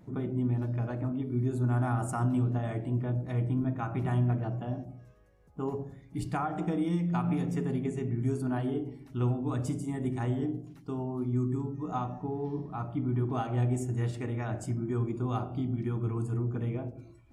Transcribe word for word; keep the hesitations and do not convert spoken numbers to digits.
भाई इतनी मेहनत कर रहा है, क्योंकि वीडियोस बनाना आसान नहीं होता है, एडिटिंग का एडिटिंग में काफ़ी टाइम लग जाता है। तो स्टार्ट करिए, काफ़ी अच्छे तरीके से वीडियोस बनाइए, लोगों को अच्छी चीज़ें दिखाइए, तो यूट्यूब आपको आपकी वीडियो को आगे आगे सजेस्ट करेगा। अच्छी वीडियो होगी तो आपकी वीडियो ग्रो ज़रूर करेगा।